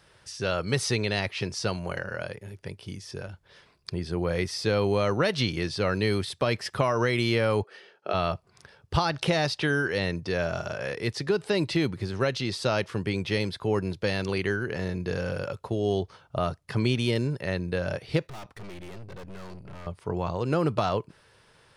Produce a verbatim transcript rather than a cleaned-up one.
He's uh, missing in action somewhere. I, I think he's uh, he's away. So uh, Reggie is our new Spike's Car Radio uh, podcaster, and uh, it's a good thing too, because Reggie, aside from being James Corden's band leader and uh, a cool uh, comedian and uh, hip hop comedian that I've known uh, for a while, known about.